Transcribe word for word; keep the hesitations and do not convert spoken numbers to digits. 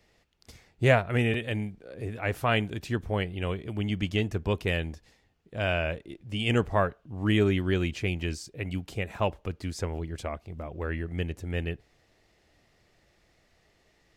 Yeah, I mean, and I find, to your point, you know, when you begin to bookend, uh, the inner part really, really changes, and you can't help but do some of what you're talking about, where you're minute to minute.